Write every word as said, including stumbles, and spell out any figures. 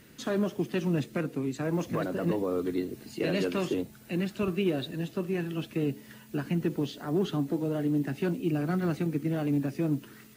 Sabemos que usted es un experto y sabemos que bueno, este, tampoco en, quisiera, en, estos, sí. en estos días, en estos días en los que la gente pues abusa un poco de la alimentación y la gran relación que tiene la alimentación